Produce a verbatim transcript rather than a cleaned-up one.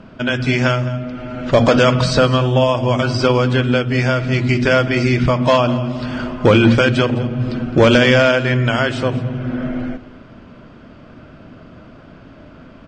فقد أقسم الله عز وجل بها في كتابه فقال: والفجر وليال عشر.